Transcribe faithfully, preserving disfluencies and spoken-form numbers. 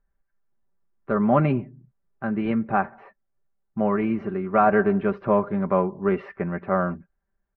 their money and the impact more easily, rather than just talking about risk and return.